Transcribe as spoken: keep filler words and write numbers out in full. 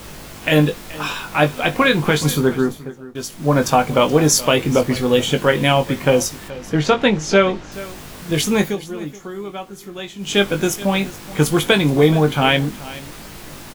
And I, I put it in questions for the group. I just want to talk about what is Spike and Buffy's relationship right now, because there's something so there's something that feels really true about this relationship at this point, because we're spending way more time